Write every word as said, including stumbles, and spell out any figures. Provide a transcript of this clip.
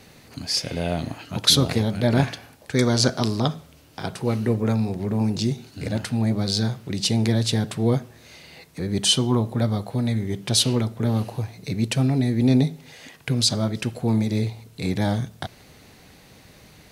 Assalamu alaykum. Okusookera ddala twebaza Allah atuwadde obulamu obulungi era tumwebaza buli kyengera kyatuwa ebyo bye tusobola okulabako n'ebyo bye tutasobola kulabako ebitono n'ebinene tumusaba bitukuumire era